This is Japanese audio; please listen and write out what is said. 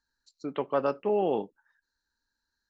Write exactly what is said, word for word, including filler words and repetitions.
室とかだと、